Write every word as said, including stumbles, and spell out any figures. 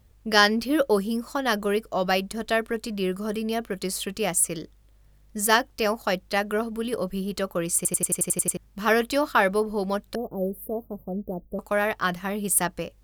গান্ধীৰ অহিংস নাগৰিক অবাধ্যতাৰ প্ৰতি দীৰ্ঘদিনীয়া প্ৰতিশ্ৰুতি আছিল, যাক তেওঁ সত্যাগ্ৰহ বুলি অভিহিত কৰিছিল, ভাৰতীয় সাৰ্বভৌমত্ব আৰু স্বশাসন প্ৰাপ্ত কৰাৰ আধাৰ হিচাপে।